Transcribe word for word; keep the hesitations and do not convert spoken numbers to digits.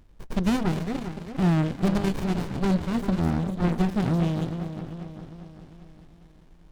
to do that, um, even if it's really possible, we're definitely